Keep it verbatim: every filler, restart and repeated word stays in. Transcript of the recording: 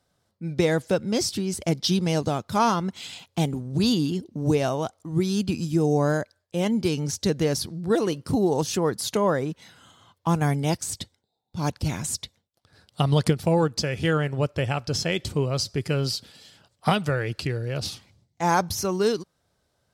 barefoot mysteries at gmail dot com, and we will read your endings to this really cool short story on our next podcast. I'm looking forward to hearing what they have to say to us because I'm very curious. Absolutely.